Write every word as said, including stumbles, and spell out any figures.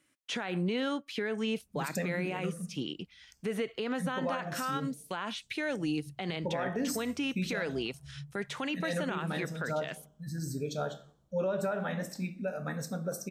Try new Pure Leaf Blackberry Iced Tea. Visit amazon.com slash Pure Leaf and enter twenty Pure Leaf for twenty percent off your purchase. This is zero charge. Overall charge minus three, minus one plus three.